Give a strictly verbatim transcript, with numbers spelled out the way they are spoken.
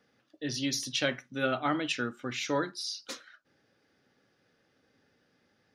is used to check the armature for shorts.